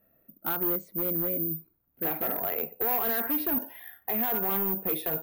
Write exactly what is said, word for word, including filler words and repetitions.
obvious win-win. Definitely. Well, and our patients, I had one patient